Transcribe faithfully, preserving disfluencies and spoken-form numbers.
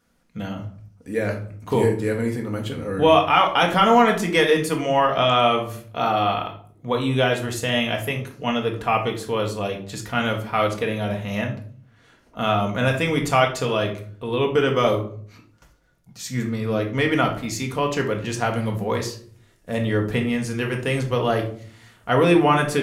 No. Yeah. Cool. Do you, do you have anything to mention? Or? Well, I, I kind of wanted to get into more of uh, what you guys were saying. I think one of the topics was like just kind of how it's getting out of hand. Um, and I think we talked to like a little bit about, excuse me, like maybe not P C culture, but just having a voice and your opinions and different things. But like, I really wanted to